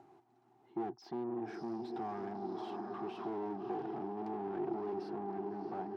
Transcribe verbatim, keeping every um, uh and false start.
He had seen the shooting star and was persuaded that a winning railway somewhere nearby.